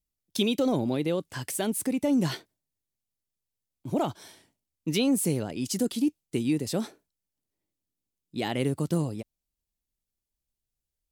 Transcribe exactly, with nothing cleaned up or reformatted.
君との思い出をたくさん作りたいんだ。ほら、人生は一度きりって言うでしょ。やれることをや